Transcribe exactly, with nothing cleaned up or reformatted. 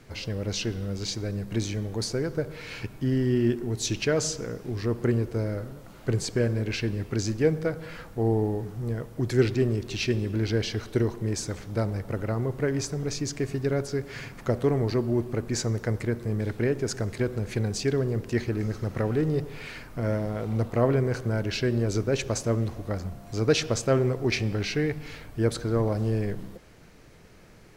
Вчерашнего расширенного заседания Президиума Госсовета. И вот сейчас уже принято принципиальное решение президента о утверждении в течение ближайших трех месяцев данной программы правительством Российской Федерации, в котором уже будут прописаны конкретные мероприятия с конкретным финансированием тех или иных направлений, направленных на решение задач, поставленных указом. Задачи поставлены очень большие, я бы сказал, они